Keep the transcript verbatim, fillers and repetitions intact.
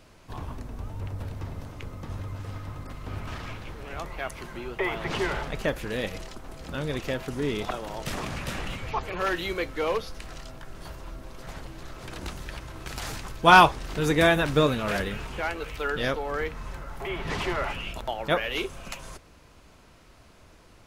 I'll capture B with A secure. I captured A. Now I'm gonna capture B. I won't. Fucking heard you, McGhost. Wow, there's a guy in that building already. Guy in the third yep. story. B secure. Already? Yep.